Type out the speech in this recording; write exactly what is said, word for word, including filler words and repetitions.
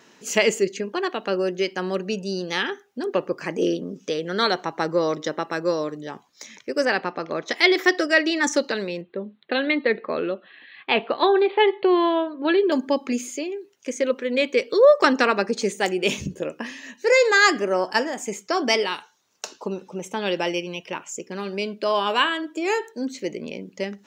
Inizia a esserci un po' una papagorgetta morbidina, non proprio cadente, non ho la papagorgia, papagorgia. Che cos'è la papagorgia? È l'effetto gallina sotto al mento, tra il mento e il collo. Ecco, ho un effetto, volendo un po' plissé, che se lo prendete, uh, quanta roba che ci sta lì dentro. Però è magro, allora se sto bella, come, come stanno le ballerine classiche, no? Il mento avanti, eh, non si vede niente.